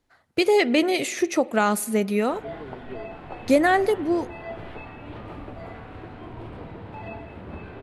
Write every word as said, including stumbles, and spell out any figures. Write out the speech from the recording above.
Bir de beni şu çok rahatsız ediyor. Genelde bu